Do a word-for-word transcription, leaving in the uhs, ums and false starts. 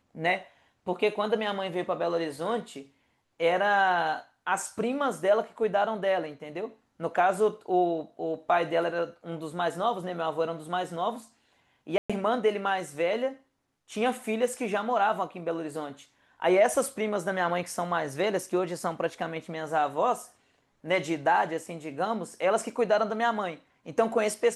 né? Porque quando a minha mãe veio para Belo Horizonte, era as primas dela que cuidaram dela, entendeu? No caso, o, o pai dela era um dos mais novos, né? Meu avô era um dos mais novos. E a irmã dele mais velha tinha filhas que já moravam aqui em Belo Horizonte. Aí essas primas da minha mãe que são mais velhas, que hoje são praticamente minhas avós, né, de idade, assim, digamos, elas que cuidaram da minha mãe. Então conheço